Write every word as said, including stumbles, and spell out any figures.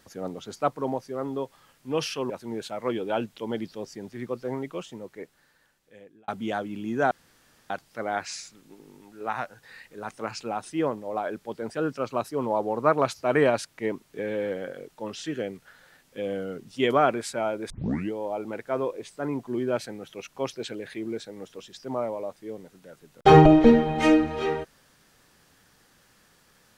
promocionando. Se está promocionando no solo la investigación y desarrollo de alto mérito científico-técnico, sino que eh, la viabilidad, la, tras, la, la traslación o la, el potencial de traslación o abordar las tareas que eh, consiguen eh, llevar ese desarrollo al mercado están incluidas en nuestros costes elegibles, en nuestro sistema de evaluación, etcétera, etcétera.